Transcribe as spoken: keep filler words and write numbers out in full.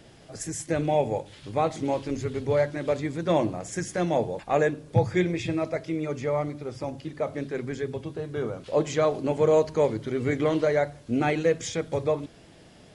Systemowo walczmy o tym, żeby była jak najbardziej wydolna, systemowo, ale pochylmy się nad takimi oddziałami, które są kilka pięter wyżej, bo tutaj byłem. Oddział noworodkowy, który wygląda jak najlepsze podobne.